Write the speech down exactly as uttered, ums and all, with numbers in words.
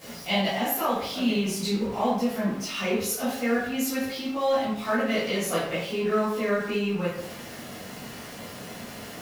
And S L Ps do all different types of therapies with people, and part of it is like behavioral therapy with